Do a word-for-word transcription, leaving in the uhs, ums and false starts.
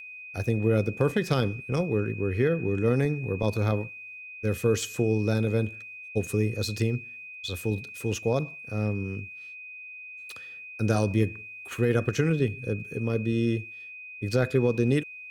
I think we're at the perfect time. You know, we're we're here, we're learning, we're about to have their first full LAN event, hopefully as a team, as a full full squad, um, and that'll be a great opportunity. It, it might be exactly what they need.